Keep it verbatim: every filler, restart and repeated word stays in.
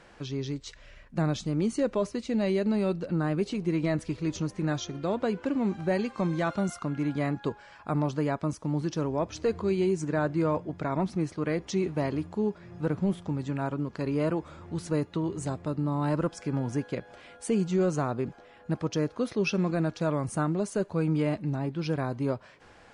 Žižić. Današnja emisija posvećena je jednoj od najvećih dirigentskih ličnosti našeg doba i prvom velikom japanskom dirigentu, a možda japanskom muzičaru uopšte, koji je izgradio u pravom smislu reči veliku, vrhunsku međunarodnu karijeru u svetu zapadnoevropske muzike. Seiji Ozavi. Na početku slušamo ga na čelu ansambla sa kojim je najduže radio.